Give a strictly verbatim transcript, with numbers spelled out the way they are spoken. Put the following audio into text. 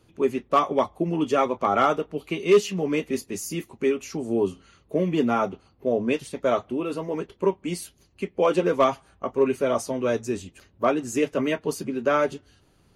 evitar o acúmulo de água parada, porque este momento específico, período chuvoso, combinado com aumento de temperaturas, é um momento propício que pode levar à proliferação do Aedes aegypti. Vale dizer também a possibilidade